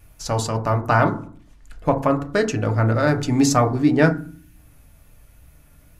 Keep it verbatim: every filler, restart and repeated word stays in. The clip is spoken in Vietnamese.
sáu sáu tám tám hoặc fanpage Chuyển động Hà Nội F M chín mươi sáu quý vị nhé.